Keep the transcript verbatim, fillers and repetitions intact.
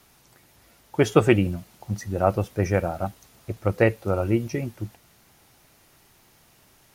Questo felino, considerato specie rara, è protetto dalla legge in tutti